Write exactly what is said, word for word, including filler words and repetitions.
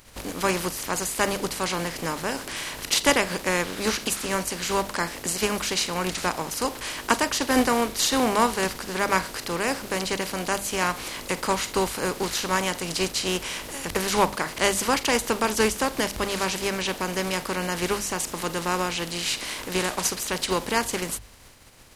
województwa zostanie utworzonych nowych. W czterech już istniejących żłobkach zwiększy się liczba osób, a także będą trzy umowy, w ramach których będzie refundacja kosztów utrzymania tych dzieci w żłobkach. Zwłaszcza jest to bardzo istotne, ponieważ wiemy, że pandemia koronawirusa spowodowała, że dziś wiele osób straciło pracę, więc